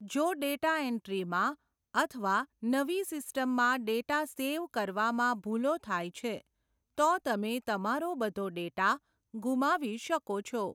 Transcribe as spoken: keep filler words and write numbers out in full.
જો ડેટા એન્ટ્રીમાં અથવા નવી સિસ્ટમમાં ડેટા સેવ કરવામાં ભૂલો થાય છે, તો તમે તમારો બધો ડેટા ગુમાવી શકો છો.